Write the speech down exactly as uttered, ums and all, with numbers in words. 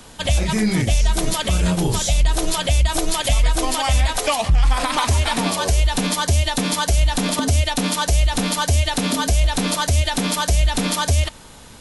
Ahí tienes, para vos.